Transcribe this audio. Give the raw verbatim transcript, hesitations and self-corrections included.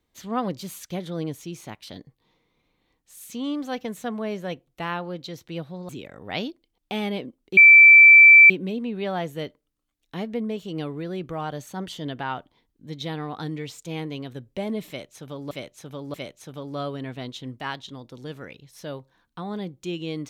What's wrong with just scheduling a C-section? Seems like in some ways like that would just be a whole lot easier, right? And it, it it made me realize that I've been making a really broad assumption about the general understanding of the benefits of a benefits of a benefits of a low intervention vaginal delivery. So I want to dig into